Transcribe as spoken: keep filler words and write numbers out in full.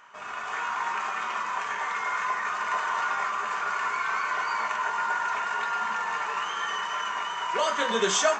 Welcome to the show.